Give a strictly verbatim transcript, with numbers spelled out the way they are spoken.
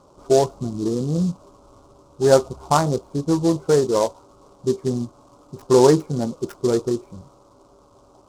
forced millennium, we have to find a suitable trade-off between exploration and exploitation.